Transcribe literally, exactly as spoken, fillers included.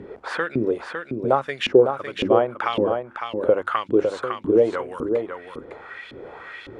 Certainly, certainly, nothing short nothing of a divine power, power could accomplish so great a work.